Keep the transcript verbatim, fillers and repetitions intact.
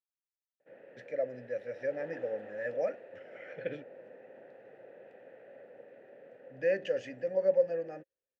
Es que la monetización a mí como me da igual. De hecho, si tengo que poner una